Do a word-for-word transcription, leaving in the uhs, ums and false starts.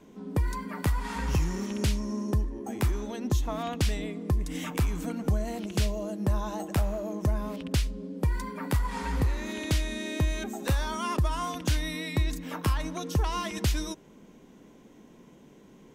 You, you enchant me, even when you're not around. If there are boundaries, I will try to